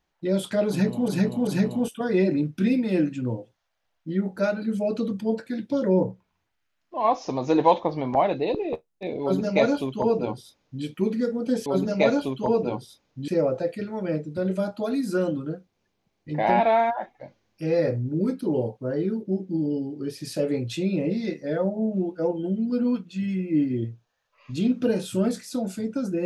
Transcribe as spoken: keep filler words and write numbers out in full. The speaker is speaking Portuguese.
E aí os caras recons, recons, reconstroem ele, imprimem ele de novo. E o cara ele volta do ponto que ele parou. Nossa, mas ele volta com as memórias dele? Ou As ele esquece memórias tudo que aconteceu? todas, de tudo que aconteceu. Ou As ele esquece memórias tudo que aconteceu? todas, de seu, até aquele momento. Então ele vai atualizando, né? Então Caraca! é muito louco. Aí o, o, esse Seventeen aí é o, é o número de, de impressões que são feitas dele.